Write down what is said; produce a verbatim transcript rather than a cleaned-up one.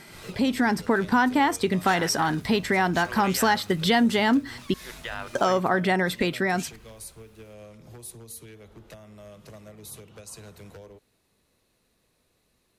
Patreon-supported podcast. You can find us on patreon.com slash the Gem Jam of our generous Patreons.